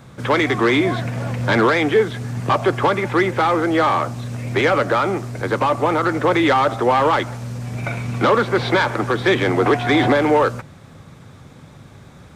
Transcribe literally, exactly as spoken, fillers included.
twenty degrees and ranges up to twenty-three thousand yards. The other gun is about one hundred twenty yards to our right. Notice the snap and precision with which these men work.